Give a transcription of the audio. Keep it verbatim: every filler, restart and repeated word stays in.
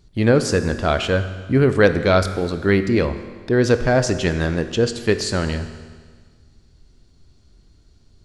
"You know," said Natasha, "you have read the Gospels a great deal. There is a passage in them that just fits Sonia."